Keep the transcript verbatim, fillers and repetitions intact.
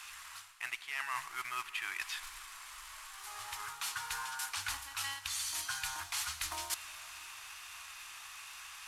And the camera will move to it.